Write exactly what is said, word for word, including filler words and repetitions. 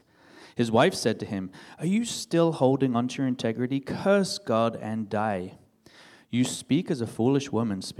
His wife said to him, "Are you still holding on to your integrity? Curse God and die." "You speak as a foolish woman,"